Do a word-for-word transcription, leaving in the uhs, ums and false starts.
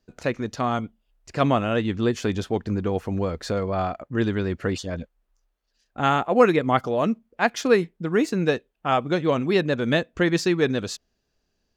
taking the time to come on. I know you've literally just walked in the door from work, so uh, really, really appreciate it. Uh, I wanted to get Michael on. Actually, the reason that uh, we got you on, we had never met previously. We had never